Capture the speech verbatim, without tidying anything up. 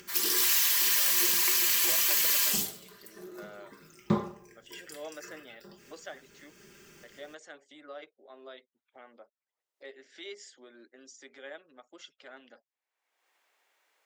وحتى مثلا مفيش اللي هو مثلا يعني بص على اليوتيوب هتلاقي مثلا في لايك وان لايك والكلام ده. الفيس والانستجرام مفهوش الكلام ده.